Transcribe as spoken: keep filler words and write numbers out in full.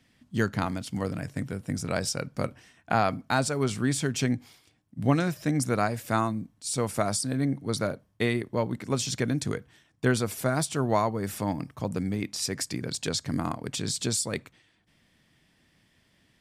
your comments more than I think the things that I said. But um, as I was researching, one of the things that I found so fascinating was that a well, we could, let's just get into it. There's a faster Huawei phone called the Mate sixty that's just come out, which is just like